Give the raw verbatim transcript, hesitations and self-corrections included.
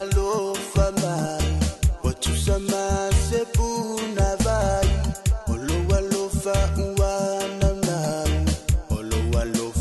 Allô famille, what tu sama c'est pour navaille. Olo alo fa uwa